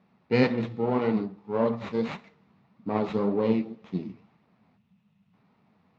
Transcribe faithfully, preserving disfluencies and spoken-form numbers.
Baird was born in Grodzisk Mazowiecki.